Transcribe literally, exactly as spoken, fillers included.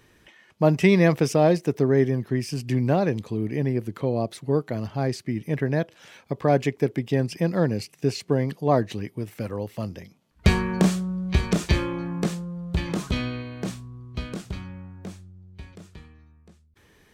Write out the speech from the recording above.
Muntean emphasized that the rate increases do not include any of the co-op's work on high-speed internet, a project that begins in earnest this spring, largely with federal funding.